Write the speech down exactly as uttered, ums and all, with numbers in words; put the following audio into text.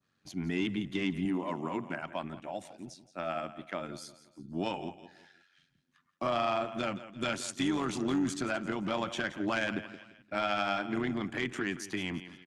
maybe gave you a roadmap on the Dolphins uh, because, whoa. Uh, the, the Steelers lose to that Bill Belichick-led uh, New England Patriots team.